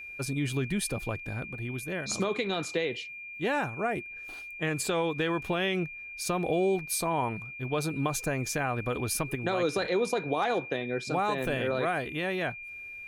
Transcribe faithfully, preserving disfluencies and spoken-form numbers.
Doesn't usually do stuff like that, but he was there. Smoking was, on stage. Yeah, right. And so they were playing some old song. It wasn't Mustang Sally, but it was something no, like... No, it was like, it was like Wild Thing or something. Wild Thing, like, right. Yeah, yeah.